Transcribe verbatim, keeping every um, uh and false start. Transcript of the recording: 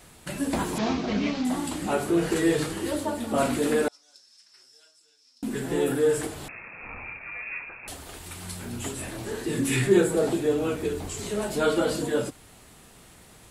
Atunci partenera câte vezi te vezi atât de mult că mi-aș da și viața.